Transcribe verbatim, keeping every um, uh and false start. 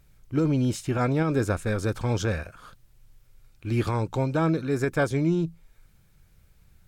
le ministre iranien des Affaires étrangères. L'Iran condamne les États-Unis